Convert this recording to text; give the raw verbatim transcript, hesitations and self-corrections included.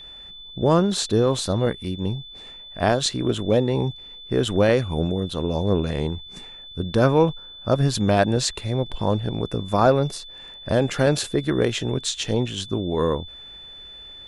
One still summer evening, as he was wending his way homewards along a lane, the devil of his madness came upon him with a violence and transfiguration which changes the world.